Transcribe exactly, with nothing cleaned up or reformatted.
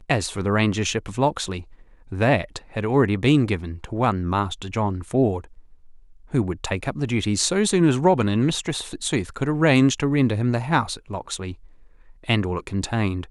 As for the rangership of Locksley, that had already been given to one Master John Ford, who would take up the duties so soon as Robin and Mistress Fitzooth could arrange to render him the house at Locksley, and all it contained,